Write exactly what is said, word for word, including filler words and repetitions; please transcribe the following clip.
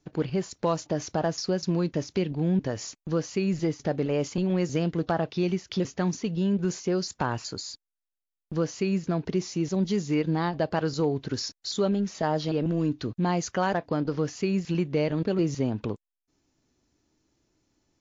por respostas para suas muitas perguntas. Vocês estabelecem um exemplo para aqueles que estão seguindo seus passos. Vocês não precisam dizer nada para os outros. Sua mensagem é muito mais clara quando vocês lideram pelo exemplo.